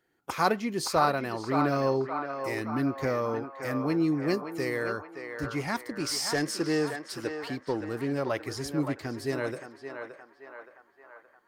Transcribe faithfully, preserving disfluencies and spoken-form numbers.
How did you decide on El Reno and Minco? And when you went there, did you have to be sensitive to the people living there? Like, as this movie comes in, are they,